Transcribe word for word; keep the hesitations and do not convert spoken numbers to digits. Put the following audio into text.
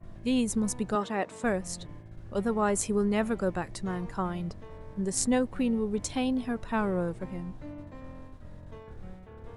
These must be got out first, otherwise he will never go back to mankind, and the Snow Queen will retain her power over him.